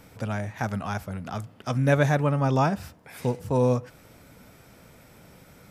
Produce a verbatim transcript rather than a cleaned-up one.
that I have an iPhone. And I've I've never had one in my life for for